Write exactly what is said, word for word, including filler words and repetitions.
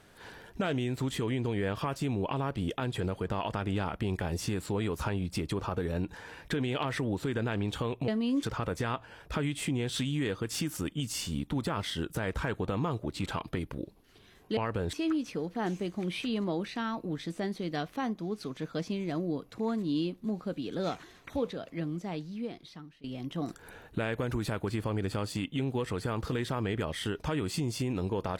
难民足球运动员哈基姆·阿拉比安全地回到澳大利亚，并感谢所有参与解救他的人。这名二十五岁的难民称，是他的家。他于去年十一月和妻子一起度假时，在泰国的曼谷机场被捕。墨尔本监狱囚犯被控蓄意谋杀五十三岁的贩毒组织核心人物托尼·穆克比勒，后者仍在医院伤势严重。来关注一下国际方面的消息。英国首相特蕾莎梅表示，她有信心能够达成